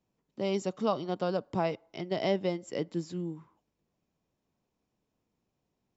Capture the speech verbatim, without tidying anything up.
there is a clog in the toilet pipe and the air vents at the zoo